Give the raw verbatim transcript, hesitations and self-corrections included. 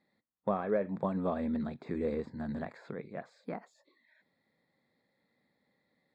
Well, I read one volume in like two days and then the next three, yes. Yes.